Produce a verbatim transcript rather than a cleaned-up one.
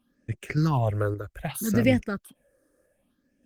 är klar med den där pressen. Men du vet att